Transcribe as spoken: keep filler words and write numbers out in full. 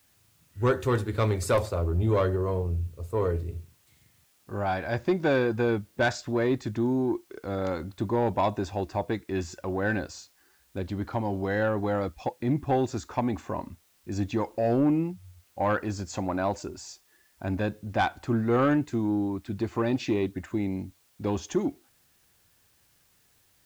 work towards becoming self-sovereign. You are your own authority. Right. I think the the best way to do uh, to go about this whole topic is awareness. That you become aware where an impulse is coming from. Is it your own or is it someone else's? And that that to learn to to differentiate between those two.